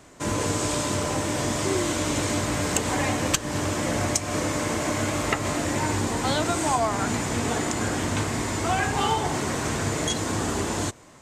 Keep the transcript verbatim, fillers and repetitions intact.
A little bit more.